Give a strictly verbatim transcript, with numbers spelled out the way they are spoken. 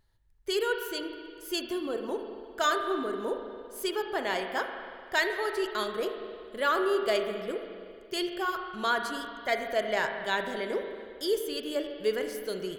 తిరోథ్ సింగ్, సిద్ధూ ముర్ము, కాన్హూ ముర్ము, శివప్ప నాయక, కన్హోజీ ఆంగ్రే, రాణీ గైదిన్ల్యూ, తిల్కా మాఝీ తదితరుల గాథలను ఈ సీరియల్ వివరిస్తుంది.